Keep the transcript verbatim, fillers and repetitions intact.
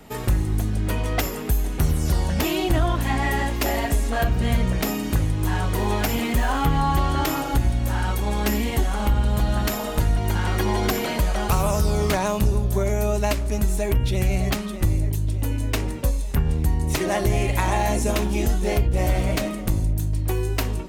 Ain't no half-ass loving. I want it all. I want it all. I want it all. All around the world I've been searching till I laid eyes on you, baby.